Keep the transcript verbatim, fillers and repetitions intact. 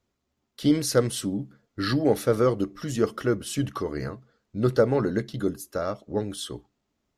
Kim Sam-soo joue en faveur de plusieurs clubs sud-coréens, notamment le Lucky Goldstar Hwangso.